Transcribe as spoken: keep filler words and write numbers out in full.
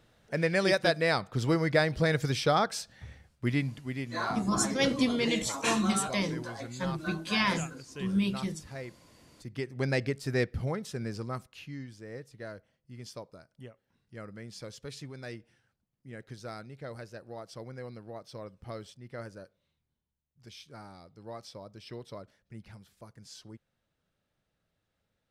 And they're nearly at that now, because when we game planning for the Sharks, we didn't. We didn't. He was twenty minutes from his tent and began to make his tape to get when they get to their points, and there's enough cues there to go. You can stop that. Yeah, you know what I mean. So especially when they, you know, because uh, Nico has that right side. When they're on the right side of the post, Nico has that the sh uh, the right side, the short side, but he comes fucking sweet.